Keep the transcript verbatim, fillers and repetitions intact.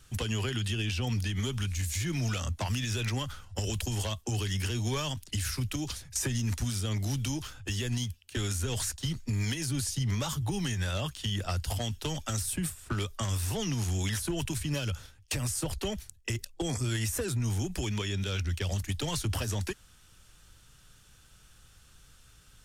accompagnerait le dirigeant des meubles du Vieux Moulin. Parmi les adjoints, on retrouvera Aurélie Grégoire, Yves Chouteau, Céline Pouzin-Goudot, Yannick Zaorski, mais aussi Margot Ménard, qui à trente ans insuffle un vent nouveau. Ils seront au final quinze sortants et seize nouveaux pour une moyenne d'âge de quarante-huit ans à se présenter.